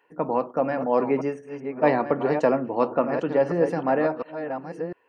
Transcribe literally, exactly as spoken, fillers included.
का बहुत कम है, मॉर्गेजेस का यहाँ पर जो है चलन बहुत कम है। तो जैसे जैसे हमारे